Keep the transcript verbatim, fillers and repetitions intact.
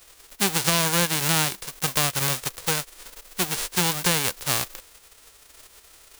It was already night at the bottom of the cliff. It was still day at top.